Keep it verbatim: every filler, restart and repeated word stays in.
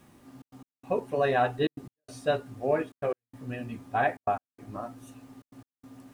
Hopefully I didn't just set the voice coding community back by a few months.